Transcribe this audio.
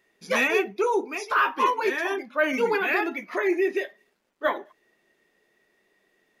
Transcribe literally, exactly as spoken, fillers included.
Man, dude, man, stop it, man. Talking crazy, you went up there looking crazy as hell. Bro,